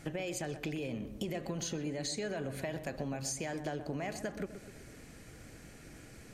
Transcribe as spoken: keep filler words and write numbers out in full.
serveis al client i de consolidació de l'oferta comercial del comerç de proximitat.